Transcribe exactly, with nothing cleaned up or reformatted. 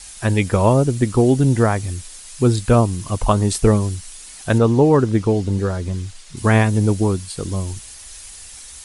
And the god of the golden dragon was dumb upon his throne, and the lord of the golden dragon ran in the woods alone.